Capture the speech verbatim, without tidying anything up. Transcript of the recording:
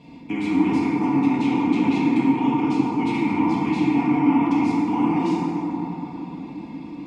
There's a risk of unintentional injection into a blood vessel which can cause vision abnormalities, blindness,